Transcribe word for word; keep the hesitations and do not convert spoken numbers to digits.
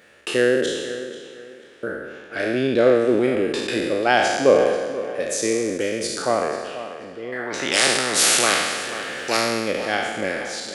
Here, I leaned out of the window to take a last look at Sailing Ben's cottage, and there was the Admiral's flag, flying at half-mast.